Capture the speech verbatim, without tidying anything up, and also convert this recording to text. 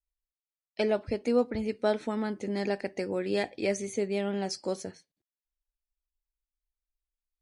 El objetivo principal fue mantener la categoría y así se dieron las cosas.